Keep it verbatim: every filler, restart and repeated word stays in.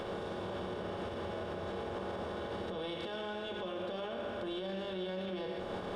તો વેચાણ અને પડતર ક્રિયાને રિયાની